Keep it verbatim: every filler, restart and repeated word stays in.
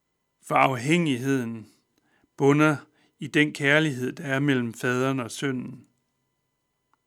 For afhængigheden bunder i den kærlighed, der er mellem faderen og sønnen.